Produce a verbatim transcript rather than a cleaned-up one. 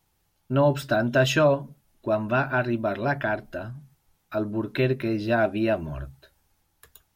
No obstant això, quan va arribar la carta, Alburquerque ja havia mort.